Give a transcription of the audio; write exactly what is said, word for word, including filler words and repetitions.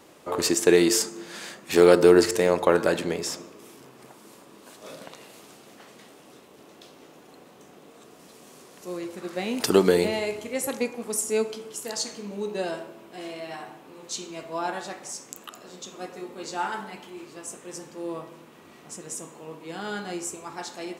Com esses três jogadores que tenham qualidade imensa. Oi, tudo bem? Tudo bem. É, queria saber com você o que, que você acha que muda é, no time agora, já que a gente não vai ter o Cuéllar, né, que já se apresentou na seleção colombiana, e sem o Arrascaeta